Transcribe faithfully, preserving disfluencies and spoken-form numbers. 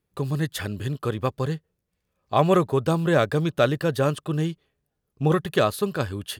ଲୋକମାନେ ଛାନ୍‌ଭିନ୍ କରିବା ପରେ, ଆମର ଗୋଦାମରେ ଆଗାମୀ ତାଲିକା ଯାଞ୍ଚକୁ ନେଇ ମୋର ଟିକେ ଆଶଙ୍କା ହେଉଛି।